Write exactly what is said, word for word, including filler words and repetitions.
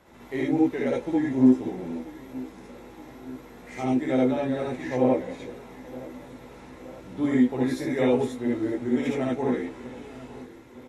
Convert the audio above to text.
এই মুহূর্তে এটা খুবই গুরুত্বপূর্ণ। শান্তির আবেদন জানাচ্ছি সবার কাছে। দুই, পরিস্থিতির অবস্থা বিবেচনা করে